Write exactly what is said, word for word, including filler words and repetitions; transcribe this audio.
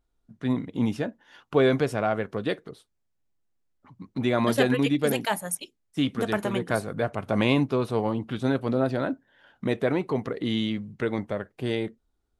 prim- inicial, puedo empezar a ver proyectos. O Digamos, ya sea, es muy proyectos de diferente. casa, ¿sí? Sí, proyectos de Departamentos. casa, de apartamentos o incluso en el Fondo Nacional, meterme y, compre- y preguntar qué.